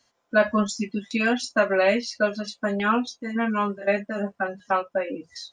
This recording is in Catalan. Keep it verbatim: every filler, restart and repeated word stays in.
La Constitució estableix que els espanyols tenen el dret de defensar el país.